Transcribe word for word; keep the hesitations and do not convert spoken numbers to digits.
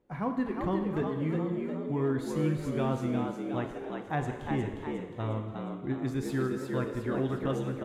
How did it come that you were seeing Fugazi like as a kid? Um, is this your like did your older cousin